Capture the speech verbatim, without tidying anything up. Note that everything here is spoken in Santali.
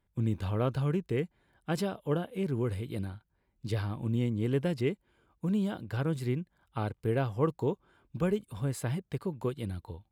ᱩᱱᱤ ᱫᱷᱟᱣᱲᱟᱼᱫᱷᱟᱣᱲᱤ ᱛᱮ ᱟᱡᱟᱜ ᱚᱲᱟᱜ ᱮ ᱨᱩᱣᱟᱹᱲ ᱦᱮᱡ ᱮᱱᱟ, ᱡᱟᱦᱟᱸ ᱩᱱᱤᱭ ᱧᱮᱞ ᱮᱫᱟ ᱡᱮ ᱩᱱᱤᱭᱟᱜ ᱜᱷᱟᱨᱚᱸᱡᱽ ᱨᱤᱱ ᱟᱨ ᱯᱮᱲᱟ ᱦᱚᱲ ᱠᱚ ᱵᱟᱹᱲᱤᱡ ᱦᱚᱭ ᱥᱟᱸᱦᱮᱫ ᱛᱮᱠᱚ ᱜᱚᱡ ᱮᱱᱟ ᱠᱚ ᱾